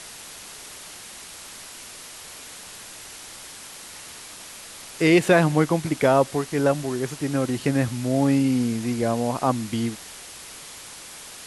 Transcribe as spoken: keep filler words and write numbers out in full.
Esa es muy complicada porque la hamburguesa tiene orígenes muy, digamos, ambiguos.